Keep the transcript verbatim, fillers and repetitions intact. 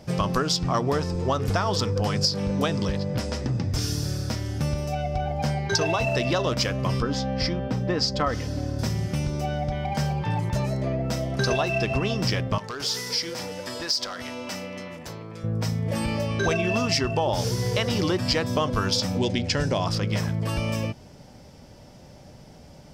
Bumpers are worth one thousand points when lit. To light the yellow jet bumpers, shoot this target. To light the green jet bumpers, shoot this target. When you lose your ball, any lit jet bumpers will be turned off again.